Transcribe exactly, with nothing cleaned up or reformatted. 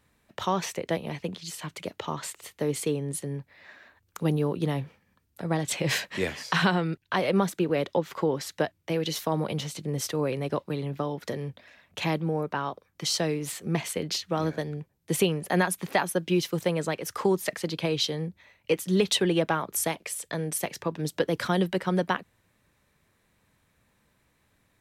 past it, don't you? I think you just have to get past those scenes, and when you're, you know, a relative. Yes. Um, I, it must be weird, of course, but they were just far more interested in the story, and they got really involved and cared more about the show's message rather yeah. than the scenes. And that's the, that's the beautiful thing, is like, it's called Sex Education. It's literally about sex and sex problems, but they kind of become the back